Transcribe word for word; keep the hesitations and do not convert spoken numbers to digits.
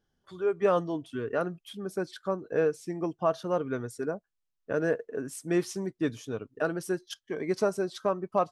yapılıyor, bir anda unutuluyor. Yani bütün mesela çıkan e, single parçalar bile mesela yani e, mevsimlik diye düşünüyorum. Yani mesela çıkıyor, geçen sene çıkan bir parça